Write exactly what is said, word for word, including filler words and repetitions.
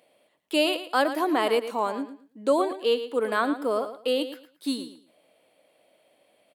के अर्ध मॅरेथॉन दोन एक पूर्णांक एक कि